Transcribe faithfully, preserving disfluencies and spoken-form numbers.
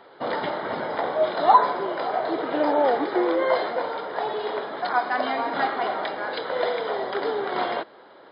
Itu belum. Akan yang kita